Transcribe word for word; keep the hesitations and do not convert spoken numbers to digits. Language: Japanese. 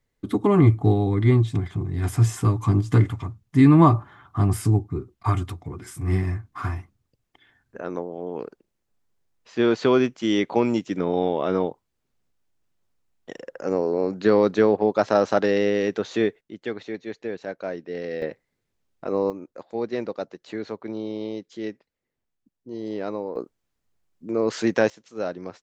いうところに、こう、現地の人の優しさを感じたりとかっていうのは、あの、すごくあるところですね。はい。あの、しょ正直、今日の、あの、あの、情、情報化さ、されと集一極集中している社会で、あの、法人とかって急速に消え、に、あの、の衰退しつつあります。